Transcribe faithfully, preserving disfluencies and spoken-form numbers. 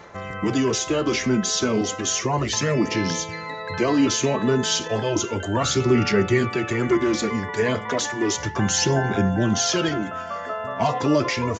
Whether your establishment sells pastrami sandwiches, deli assortments, or those aggressively gigantic hamburgers that you dare customers to consume in one sitting, our collection of